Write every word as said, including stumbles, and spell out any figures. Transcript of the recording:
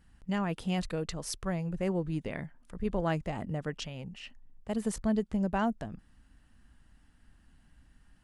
Now I can't go till spring, but they will be there, for people like that never change. That is the splendid thing about them.